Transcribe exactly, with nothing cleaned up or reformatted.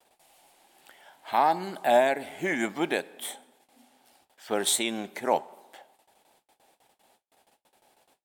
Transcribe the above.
Han är huvudet för sin kropp,